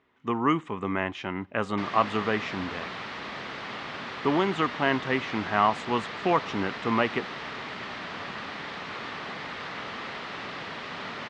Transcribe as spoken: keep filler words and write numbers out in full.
the roof of the mansion as an observation deck. The Windsor Plantation House was fortunate to make it